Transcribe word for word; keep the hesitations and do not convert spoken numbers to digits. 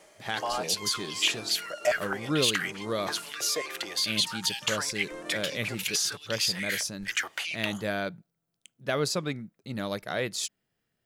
Paxil, which is just a really rough antidepressant, uh, antidepressant medicine. And uh, that was something, you know, like I had